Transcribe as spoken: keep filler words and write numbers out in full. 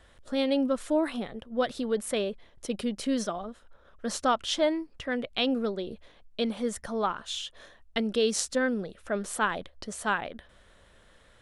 Planning beforehand what he would say to Kutuzov, Rostopchin turned angrily in his kalash and gazed sternly from side to side.